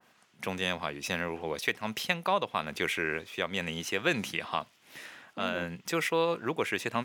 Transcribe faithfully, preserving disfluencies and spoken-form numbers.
中间的话，有些人如果血糖偏高的话呢，就是需要面临一些问题哈。嗯，就是说，如果是血糖